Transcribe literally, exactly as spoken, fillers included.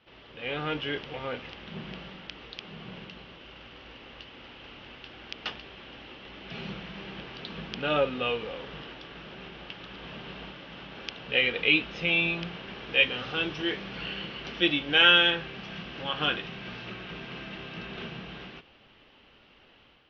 Stay one hundred, one hundred. Another logo. Negative eighteen, negative one hundred, fifty-nine, one hundred.